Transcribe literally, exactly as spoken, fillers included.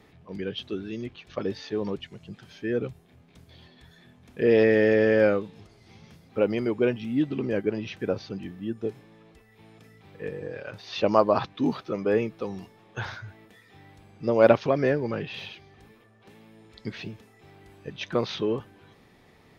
Almirante Tozzini, que faleceu na última quinta-feira. É... Para mim, meu grande ídolo, minha grande inspiração de vida. É... Se chamava Arthur também, então não era Flamengo, mas enfim, é, descansou.